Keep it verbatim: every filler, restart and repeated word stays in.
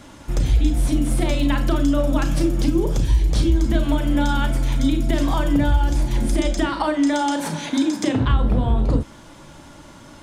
It's insane, I don't know what to do. Kill them or not, leave them or not, Zeta or not, leave them, I won't go.